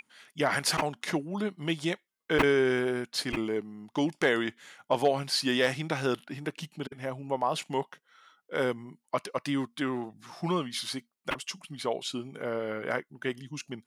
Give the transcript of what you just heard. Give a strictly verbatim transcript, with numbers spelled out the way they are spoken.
Ja, han tager en kjole med hjem øh, til øh, Goldberry, og hvor han siger, ja, hende der, havde, hende, der gik med den her, hun var meget smuk. Øhm, og, det, og det er jo, det er jo hundredvis, hvis ikke nærmest tusindvis af år siden. Øh, jeg, nu kan jeg ikke lige huske min